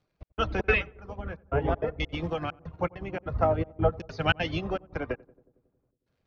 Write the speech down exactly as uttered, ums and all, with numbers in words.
No estoy de acuerdo con eso. Yo creo que Jingo no es polémica, no estaba viendo la última semana. Jingo es entretenido.